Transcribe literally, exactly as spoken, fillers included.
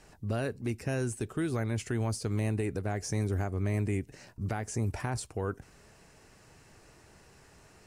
But because the cruise line industry wants to mandate the vaccines or have a mandate vaccine passport,